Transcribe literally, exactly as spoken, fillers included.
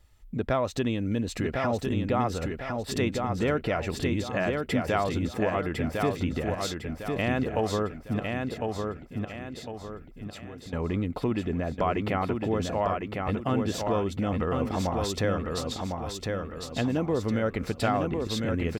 The Palestinian Ministry of Health in Gaza states their casualties at two thousand four hundred fifty deaths, and over and over and over. Noting included in that body count, of course, are an undisclosed number of Hamas terrorists, Hamas terrorists, and the number of American fatalities in the